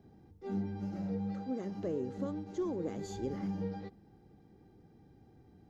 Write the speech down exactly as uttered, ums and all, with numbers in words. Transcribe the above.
突然北风骤然袭来，